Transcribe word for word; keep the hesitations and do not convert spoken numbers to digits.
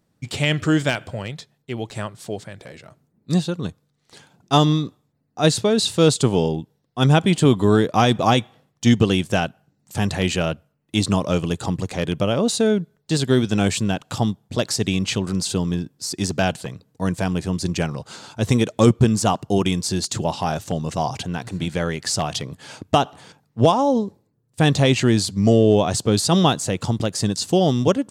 you can prove that point, it will count for Fantasia. Yeah, certainly. Um, I suppose, first of all, I'm happy to agree. I, I do believe that Fantasia is not overly complicated, but I also disagree with the notion that complexity in children's film is, is a bad thing, or in family films in general. I think it opens up audiences to a higher form of art, and that can be very exciting. But while Fantasia is more, I suppose some might say, complex in its form, what it